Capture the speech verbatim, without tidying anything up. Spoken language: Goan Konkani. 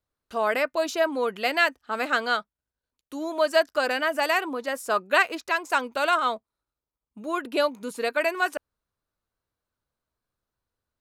थोडे पयशे मोडले नात हांवें हांगां. तूं मजत करना जाल्यार म्हज्या सगळ्या इश्टांक सांगतलों हांव. बूट घेवंक दुसरेकडेन वच.